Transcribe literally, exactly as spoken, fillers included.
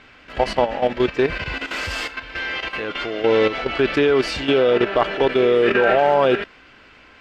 je pense en, en beauté. Et pour euh, compléter aussi euh, le parcours de Laurent et